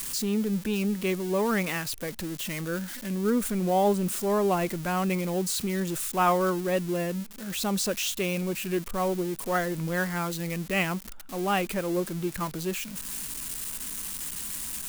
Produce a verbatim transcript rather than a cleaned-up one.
seamed and beamed gave a lowering aspect to the chamber, and roof and walls and floor alike abounding in old smears of flour, red lead, or some such stain which it had probably acquired in warehousing and damp, alike had a look of decomposition.